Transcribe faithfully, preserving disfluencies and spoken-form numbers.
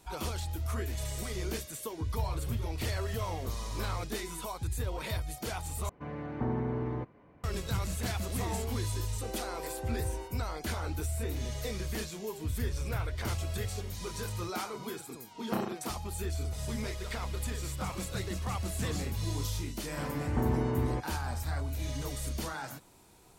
To hush the critics, we enlisted, so regardless, we gon' carry on. Nowadays, it's hard to tell what half these bastards are. Turning down just half the tone. Exquisite, sometimes explicit, non-condescending. Individuals with visions, not a contradiction, but just a lot of wisdom. We hold in top positions, we make the competition stop and state their proposition. They bullshit down and open your eyes, how we eat no surprise.